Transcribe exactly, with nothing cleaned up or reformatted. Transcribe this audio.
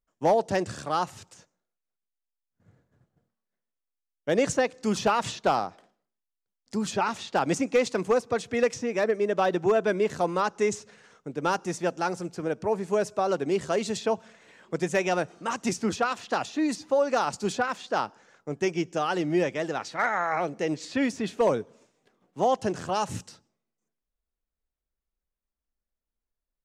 Worte haben Kraft. Wenn ich sage, du schaffst das, du schaffst das. Wir sind gestern am Fußballspielen gewesen, mit meinen beiden Buben, Micha und Mathis. Und der Mathis wird langsam zu einem Profifußballer, der Micha ist es schon. Und dann sage ich aber, Mathis, du schaffst das, schiess, Vollgas, du schaffst das. Und dann gibt er alle Mühe, gell? Und dann schiess ist voll. Worte haben Kraft.